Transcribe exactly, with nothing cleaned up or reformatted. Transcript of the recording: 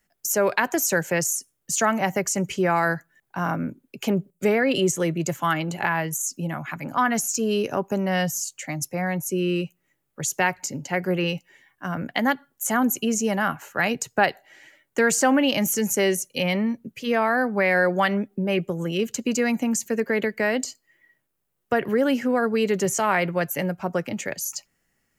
So at the surface, strong ethics in P R um, can very easily be defined as, you know, having honesty, openness, transparency, respect, integrity. Um, and that sounds easy enough, right? But there are so many instances in P R where one may believe to be doing things for the greater good, but really, who are we to decide what's in the public interest?